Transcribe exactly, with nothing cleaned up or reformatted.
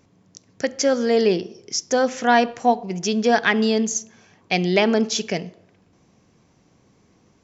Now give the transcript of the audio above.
Pecel Lele Stir Fry pork with ginger onions and Lemon Chicken